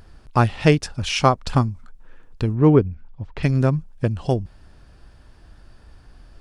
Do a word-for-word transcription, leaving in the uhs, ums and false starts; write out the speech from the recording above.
I hate a sharp tongue, the ruin of kingdom and home.